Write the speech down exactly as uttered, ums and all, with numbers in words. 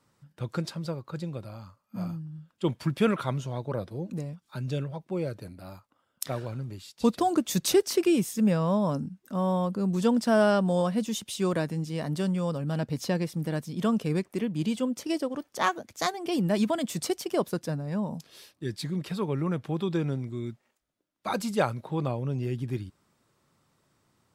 더 큰 참사가 커진 거다. 음. 아, 좀 불편을 감수하고라도 네. 안전을 확보해야 된다. 라고 하는 메시지. 보통 그 주최 측이 있으면 어, 그 무정차 뭐 해주십시오라든지 안전요원 얼마나 배치하겠습니다라든지 이런 계획들을 미리 좀 체계적으로 짜, 짜는 게 있나? 이번엔 주최 측이 없었잖아요. 예, 지금 계속 언론에 보도되는 그 빠지지 않고 나오는 얘기들이